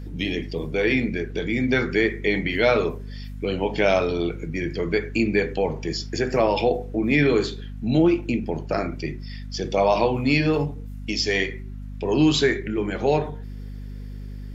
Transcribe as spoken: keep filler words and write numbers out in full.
director de INDE, del INDER de Envigado, lo mismo que al director de Indeportes. Ese trabajo unido es muy importante. Se trabaja unido y se produce lo mejor